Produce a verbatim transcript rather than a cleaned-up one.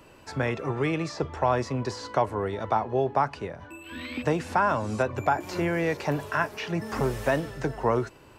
made a really surprising discovery about Wolbachia. They found that the bacteria can actually prevent the growth